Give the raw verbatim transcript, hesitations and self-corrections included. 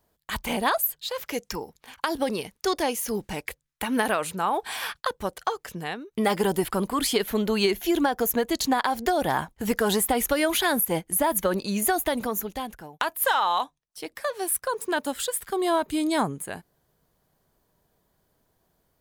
A teraz szafkę tu, albo nie, tutaj słupek, tam narożną, a pod oknem... Nagrody w konkursie funduje firma kosmetyczna Avdora. Wykorzystaj swoją szansę, zadzwoń i zostań konsultantką. A co? Ciekawe, skąd na to wszystko miała pieniądze.